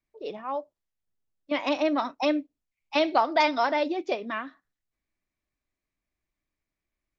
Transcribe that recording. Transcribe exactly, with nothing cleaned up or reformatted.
Gì đâu. Nhưng mà em em vẫn em em vẫn đang ở đây với chị mà.